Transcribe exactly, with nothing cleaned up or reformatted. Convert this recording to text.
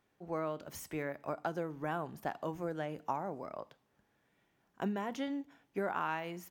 world of spirit or other realms that overlay our world. Imagine your eyes